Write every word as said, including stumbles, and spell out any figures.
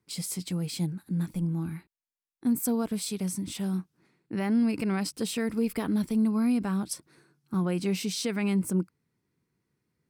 Just situation, nothing more. And so what if she doesn't show? Then we can rest assured we've got nothing to worry about. I'll wager she's shivering in some